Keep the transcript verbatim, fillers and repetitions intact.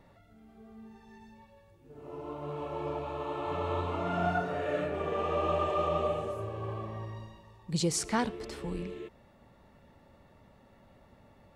Gdzie skarb twój?